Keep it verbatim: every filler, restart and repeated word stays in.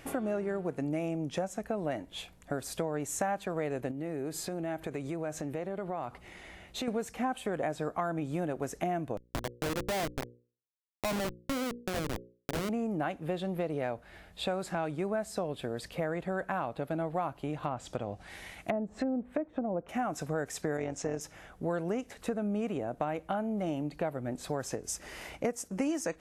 Familiar with the name Jessica Lynch. Her story saturated the news soon after the U S invaded Iraq. She was captured as her Army unit was ambushed. Grainy night vision video shows how U S soldiers carried her out of an Iraqi hospital. And soon fictional accounts of her experiences were leaked to the media by unnamed government sources. It's these